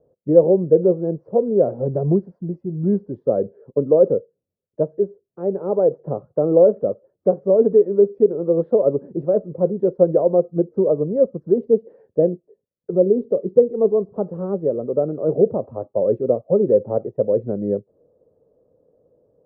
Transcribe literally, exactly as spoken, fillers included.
Wiederum, wenn wir so einen Insomnia hören, da muss es ein bisschen mystisch sein. Und Leute, das ist ein Arbeitstag, dann läuft das. Das solltet ihr investieren in unsere Show. Also ich weiß, ein paar D Js hören ja auch mal mit zu. Also mir ist das wichtig, denn überlegt doch, ich denke immer so ans Phantasialand oder an einen Europapark bei euch oder Holiday Park ist ja bei euch in der Nähe.